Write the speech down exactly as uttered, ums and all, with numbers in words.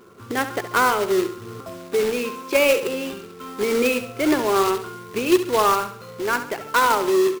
not the aru, beneath J E, beneath Dinawa, Beatwa, not the aru.